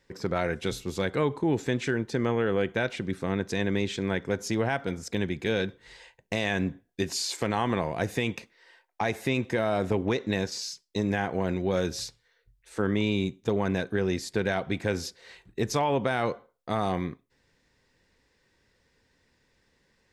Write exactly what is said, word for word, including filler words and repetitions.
about it just was like, oh, cool, Fincher and Tim Miller, like that should be fun. It's animation. Like, let's see what happens. It's going to be good. And it's phenomenal. I think, I think uh, The Witness in that one was, for me, the one that really stood out because it's all about, um,